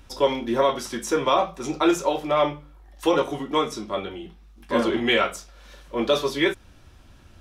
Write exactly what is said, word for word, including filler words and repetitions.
kommen, die haben wir bis Dezember. Das sind alles Aufnahmen vor der Covid neunzehn Pandemie, also ja. im März. Und das, was wir jetzt